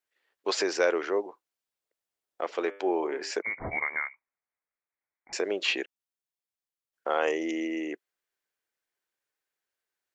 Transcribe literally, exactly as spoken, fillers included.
Você zera o jogo? Aí eu falei, pô, isso é, isso é mentira. Aí